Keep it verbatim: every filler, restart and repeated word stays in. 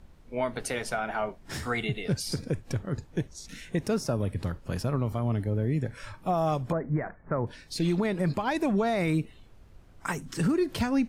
warm potato salad and how great it is. dark, it does sound like a dark place. I don't know if I want to go there either. Uh, but yeah, so so you win. And by the way, I who did Kelly